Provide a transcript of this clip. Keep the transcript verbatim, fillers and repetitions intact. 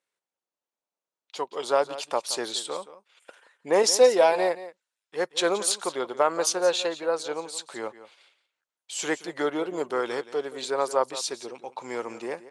Çok özel bir kitap serisi o. Neyse yani hep canım sıkılıyordu. Ben mesela şey biraz canım sıkıyor. Sürekli görüyorum ya böyle hep böyle vicdan azabı hissediyorum okumuyorum diye.